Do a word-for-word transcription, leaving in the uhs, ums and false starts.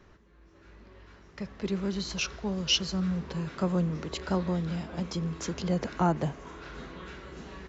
как переводится школа шизанутая кого нибудь колония одиннадцать лет ада